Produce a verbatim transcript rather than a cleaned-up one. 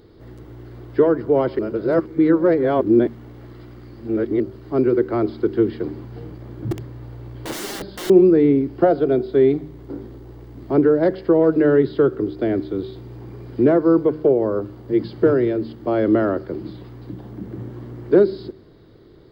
George Washington is there to be arrayed out under the Constitution. Assumed the presidency under extraordinary circumstances never before experienced by Americans. This